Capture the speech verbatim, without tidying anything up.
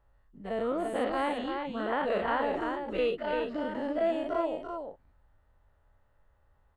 दररोज सकाळी मला गळा बेकार दुर्गंध येतो.